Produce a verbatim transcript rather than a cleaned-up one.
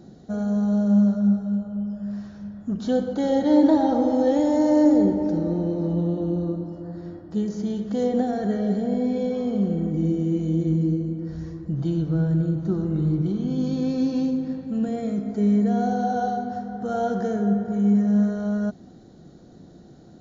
जो तेरे ना हुए तो किसी के ना रहेंगे। दीवानी तू मेरी, मैं तेरा पागल पिया।